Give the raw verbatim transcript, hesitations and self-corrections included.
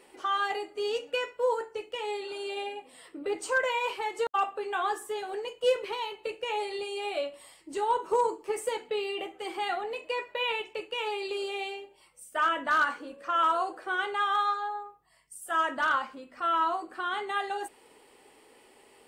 भारती के पूत के लिए बिछड़े हैं जो अपनों से, उनकी भेंट के लिए। जो भूख से पीड़ित है उनके पेट के लिए। सादा ही खाओ खाना, सादा ही खाओ खाना लो।